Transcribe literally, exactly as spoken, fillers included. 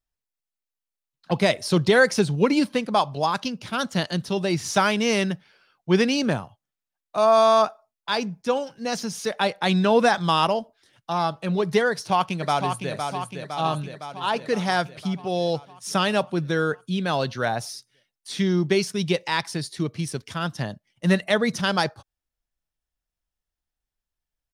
Okay, so Derek says, what do you think about blocking content until they sign in with an email? Uh, I don't necessarily, I, I know that model. Um, and what Derek's talking about talking is this. About talking is this. Um, about I could have people sign up with their email address to basically get access to a piece of content. And then every time I